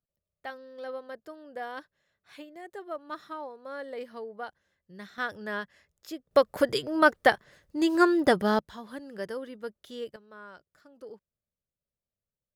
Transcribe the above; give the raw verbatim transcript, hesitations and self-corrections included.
ꯇꯪꯂꯕ ꯃꯇꯨꯡꯗ ꯍꯩꯅꯗꯕ ꯃꯍꯥꯎ ꯑꯃ ꯂꯩꯍꯧꯕ ꯅꯍꯥꯛꯅ ꯆꯤꯛꯄ ꯈꯨꯗꯤꯡꯃꯛꯇ ꯅꯤꯉꯝꯗꯕ ꯐꯥꯎꯍꯟꯒꯗꯧꯔꯤꯕ ꯀꯦꯛ ꯑꯃ ꯈꯪꯗꯣꯛꯎ꯫